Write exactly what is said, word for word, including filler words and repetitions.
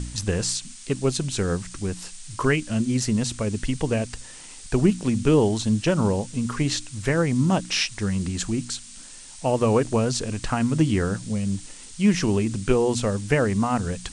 this, it was observed with great uneasiness by the people that the weekly bills in general increased very much during these weeks, although it was at a time of the year when usually the bills are very moderate.